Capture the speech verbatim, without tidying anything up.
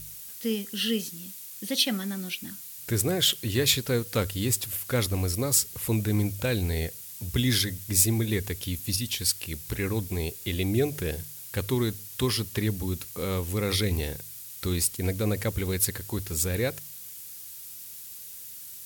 ты жизни? Зачем она нужна? Ты знаешь, я считаю так, есть в каждом из нас фундаментальные, ближе к земле такие физические, природные элементы, которые тоже требуют э, выражения. То есть иногда накапливается какой-то заряд,